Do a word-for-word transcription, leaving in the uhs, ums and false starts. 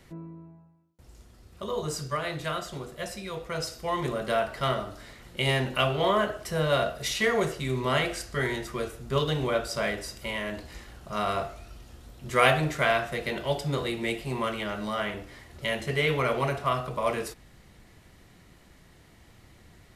Hello, this is Brian Johnson with S E O Press Formula dot com, and I want to share with you my experience with building websites and uh, driving traffic and ultimately making money online. And today what I want to talk about is